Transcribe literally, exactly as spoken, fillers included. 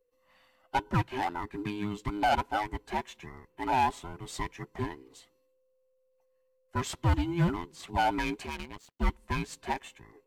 A brick hammer can be used to modify the texture and also to set your pins. For splitting units while maintaining a split face texture,